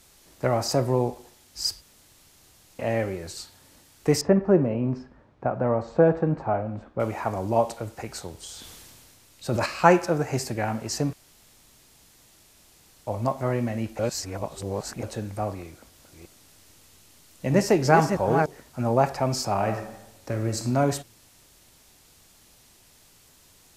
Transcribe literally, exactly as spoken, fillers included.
There are several areas. This simply means that there are certain tones where we have a lot of pixels. So the height of the histogram is simply or not very many per certain value. In this example, on the left hand side, there is no